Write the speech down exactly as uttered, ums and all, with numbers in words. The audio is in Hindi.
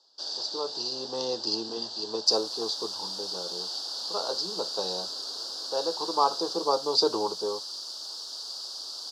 उसके बाद धीमे, धीमे, धीमे चल के उसको ढूँढने जा रहे हो। थोड़ा अजीब लगता है यार। पहले खुद मारते हो फिर बाद में उसे ढूँढते हो।